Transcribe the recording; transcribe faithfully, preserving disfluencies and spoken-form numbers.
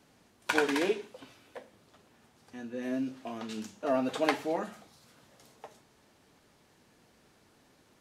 forty-eight, and then on or on the twenty-four,